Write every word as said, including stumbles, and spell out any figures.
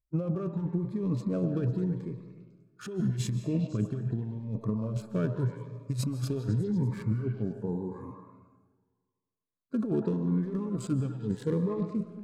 На обратном пути он снял ботинки, шел босиком по теплому мокрому асфальту и с наслаждением шлепал по лужам. Так вот, он вернулся домой с рыбалки